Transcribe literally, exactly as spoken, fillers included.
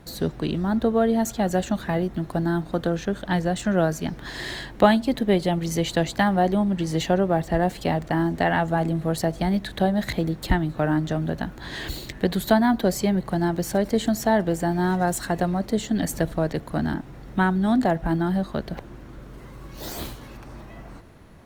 سوخگویی. من دوباری هست که ازشون خرید میکنم، خدا رو شکر ازشون راضیم. با اینکه تو پیجم ریزش داشتم ولی اون ریزش ها رو برطرف کردن در اولین فرصت، یعنی تو تایم خیلی کم این کار رو انجام دادن. به دوستانم توصیه میکنم به سایتشون سر بزنن و از خدماتشون استفاده کنن. ممنون. در پناه خدا.